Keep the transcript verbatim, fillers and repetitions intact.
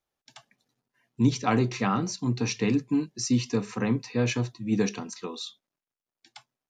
Nicht alle Clans unterstellten sich der Fremdherrschaft widerstandslos.